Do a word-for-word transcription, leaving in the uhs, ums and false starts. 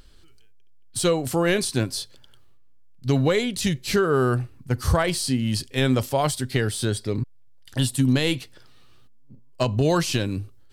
So, for instance, the way to cure the crises in the foster care system is to make abortion